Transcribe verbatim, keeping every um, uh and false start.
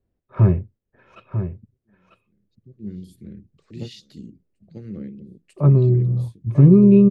はい。はい。そうなんですね。トリシティ。わかんないの。ちょっとあの、見てみます。前輪